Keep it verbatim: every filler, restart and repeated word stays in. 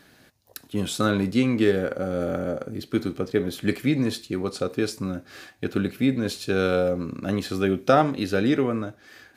институциональные деньги э, испытывают потребность в ликвидности, и вот, соответственно, эту ликвидность э, они создают там, изолированно,